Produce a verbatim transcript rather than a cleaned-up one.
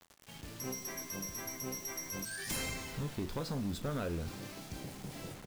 Ok, trois cent douze, pas mal.